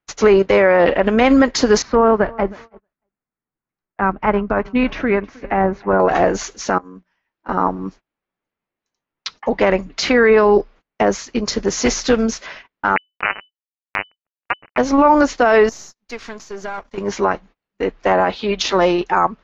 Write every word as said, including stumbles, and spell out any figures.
they're an amendment to the soil that adds, um, adding both nutrients as well as some um, organic material as into the systems. Um, as long as those differences aren't things like that, that are hugely um,